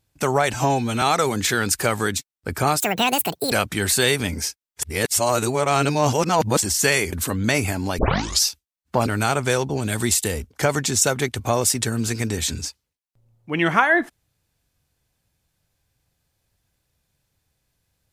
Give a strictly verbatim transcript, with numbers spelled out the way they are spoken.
The right home and auto insurance coverage, the cost to repair this could eat up your savings. It's all the what animal was saved from mayhem like this. But are not available in every state. Coverage is subject to policy terms and conditions. When you're hiring...